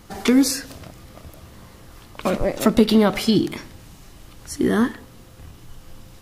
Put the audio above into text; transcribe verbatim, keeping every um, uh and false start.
Wait, wait, for picking up heat. See that?